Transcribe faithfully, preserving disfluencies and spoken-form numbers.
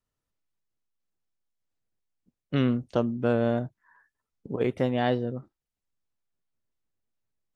امم طب آه، وايه تاني عايز اروح؟